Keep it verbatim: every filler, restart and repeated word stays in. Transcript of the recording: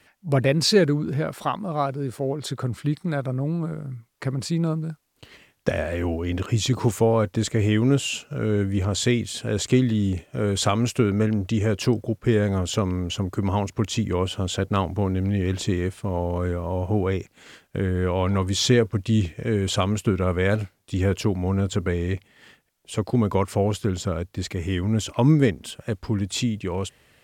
Hvordan ser det ud her fremadrettet i forhold til konflikten? Er der nogen, kan man sige noget om det? Der er jo en risiko for, at det skal hævnes. Vi har set adskillige sammenstød mellem de her to grupperinger, som, som Københavns politi også har sat navn på, nemlig L T F og, og H A. Og når vi ser på de sammenstød, der har været de her to måneder tilbage, så kunne man godt forestille sig, at det skal hævnes. Omvendt, at politiet jo også